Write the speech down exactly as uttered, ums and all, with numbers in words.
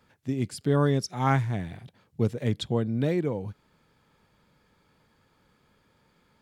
the experience I had with a tornado